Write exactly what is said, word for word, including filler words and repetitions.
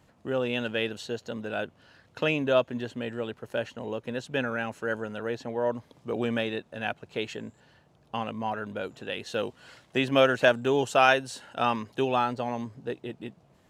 really innovative system that I cleaned up and just made really professional looking. It's been around forever in the racing world, but we made it an application on a modern boat today. So these motors have dual sides, um, dual lines on them. It, it,